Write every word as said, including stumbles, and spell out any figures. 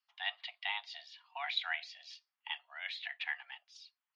authentic dances, horse races, and rooster tournaments.